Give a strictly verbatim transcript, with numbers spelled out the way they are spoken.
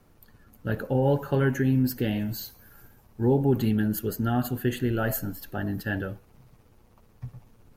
Like all Color Dreams games, Robo Demons was not officially licensed by Nintendo.